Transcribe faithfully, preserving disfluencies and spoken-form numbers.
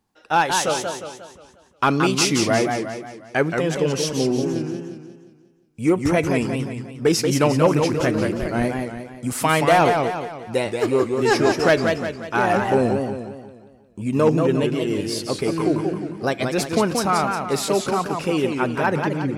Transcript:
All right, so, so I meet, I meet you, right? right? Everything's, Everything's going smooth. You're, you're pregnant. pregnant. Basically, Basically, you don't know that you're pregnant, pregnant right? right? You find, find out, out that, that you're, that you're pregnant. pregnant. All right, boom. You know who the nigga is. Okay, cool. Like, at this point in time, it's so complicated. I gotta give you